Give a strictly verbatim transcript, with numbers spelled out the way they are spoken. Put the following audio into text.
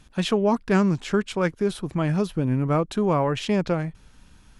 I shall walk down the church like this with my husband in about two hours, shan't I?